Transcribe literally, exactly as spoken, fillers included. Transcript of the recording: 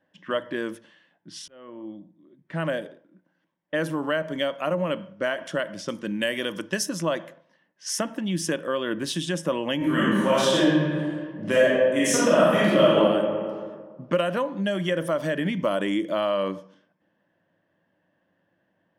destructive. So kind of as we're wrapping up, I don't want to backtrack to something negative, but this is like something you said earlier. This is just a lingering question that it's something I think about a lot, but I don't know yet if I've had anybody uh,